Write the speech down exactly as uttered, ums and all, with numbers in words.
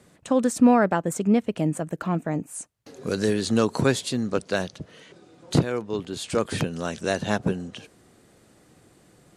told us more about the significance of the conference. Well, there is no question but that terrible destruction like that happened